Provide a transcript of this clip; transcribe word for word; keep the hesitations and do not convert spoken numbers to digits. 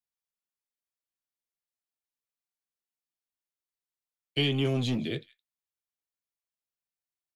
え、日本人で？